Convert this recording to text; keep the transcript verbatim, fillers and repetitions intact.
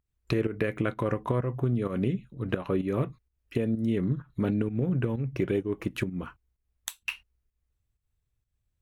Tedo dek lakotokoto kunyo-ni odoko yot pien nyim ma numu dong kirego ki cuma.